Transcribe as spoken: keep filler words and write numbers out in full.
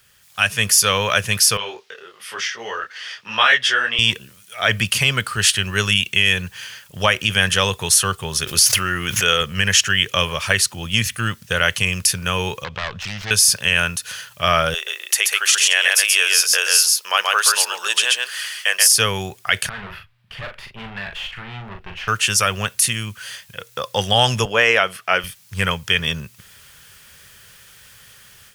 I think so. I think so for sure. My journey, I became a Christian really in white evangelical circles. It was through the ministry of a high school youth group that I came to know about Jesus and uh, take, take Christianity as, as my, my personal religion. religion. And so I kind of kept in that stream of the churches I went to. Along the way, I've I've you know been in